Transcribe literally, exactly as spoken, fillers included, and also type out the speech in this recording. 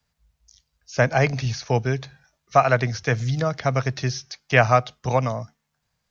Sein eigentliches Vorbild war allerdings der Wiener Kabarettist Gerhard Bronner.